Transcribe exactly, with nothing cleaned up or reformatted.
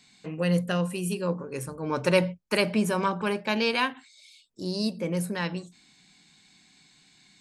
en buen estado físico porque son como tres, tres pisos más por escalera y tenés una vista